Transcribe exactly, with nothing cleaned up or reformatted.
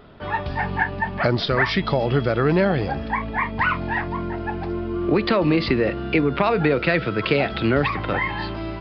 And so she called her veterinarian. We told Missy that it would probably be okay for the cat to nurse the puppies.